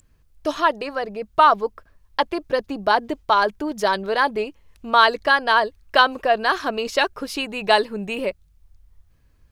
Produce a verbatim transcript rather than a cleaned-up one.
ਤੁਹਾਡੇ ਵਰਗੇ ਭਾਵੁਕ ਅਤੇ ਪ੍ਰਤੀਬੱਧ ਪਾਲਤੂ ਜਾਨਵਰਾਂ ਦੇ ਮਾਲਕਾਂ ਨਾਲ ਕੰਮ ਕਰਨਾ ਹਮੇਸ਼ਾ ਖੁਸ਼ੀ ਦੀ ਗੱਲ ਹੁੰਦੀ ਹੈ।